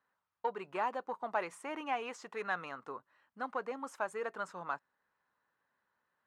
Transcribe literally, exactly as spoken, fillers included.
Obrigada por comparecerem a este treinamento. Não podemos fazer a transformação.